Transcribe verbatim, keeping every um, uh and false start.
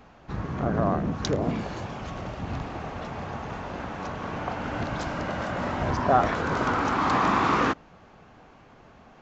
Alright, so let's start.